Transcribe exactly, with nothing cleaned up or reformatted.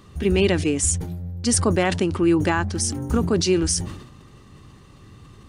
Primeira vez. Descoberta incluiu gatos, crocodilos,